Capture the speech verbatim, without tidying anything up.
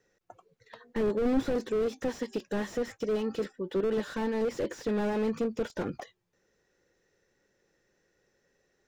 Algunos altruistas eficaces creen que el futuro lejano es extremadamente importante.